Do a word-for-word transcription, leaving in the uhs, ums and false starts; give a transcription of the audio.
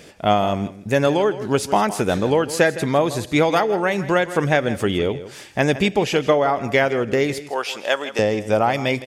Um, then the Lord responds to them. The Lord said to Moses, "Behold, I will rain bread from heaven for you, and the people shall go out and gather a day's portion every day, that I may